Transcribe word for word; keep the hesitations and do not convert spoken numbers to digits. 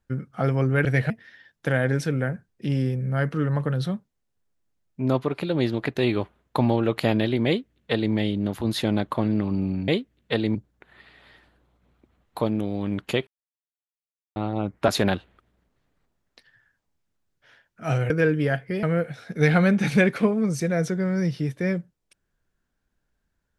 al volver deja traer el celular y no hay problema con eso. No, porque lo mismo que te digo, como bloquean el email, el email no funciona con un email, el em- con un ¿qué? Ah, nacional. A ver, del viaje, déjame, déjame entender cómo funciona eso que me dijiste.